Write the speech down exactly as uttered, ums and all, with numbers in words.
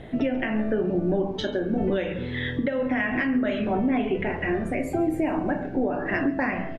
Kiêng ăn từ mùng một cho tới mùng mười. Đầu tháng ăn mấy món này thì cả tháng sẽ xôi xẻo mất của hãng tài.